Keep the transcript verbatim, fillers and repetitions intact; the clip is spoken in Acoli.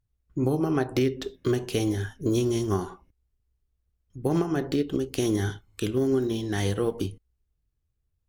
Boma madit me Kenya nyinge ngo? Boma madit me Kenya kilwongo ni Nairobi.